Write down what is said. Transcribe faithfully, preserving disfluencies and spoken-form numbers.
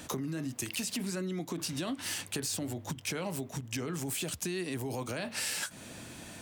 communalité. Qu'est-ce qui vous anime au quotidien ? Quels sont vos coups de cœur, vos coups de gueule, vos fiertés et vos regrets ?